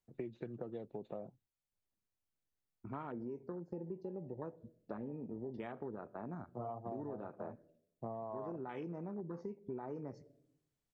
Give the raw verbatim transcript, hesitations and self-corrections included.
एक दिन का गैप होता है। हाँ ये तो फिर भी चलो बहुत टाइम वो गैप हो जाता है ना, हाँ हाँ दूर हो हाँ जाता हाँ है। वो जो हाँ। लाइन है ना वो बस एक लाइन है।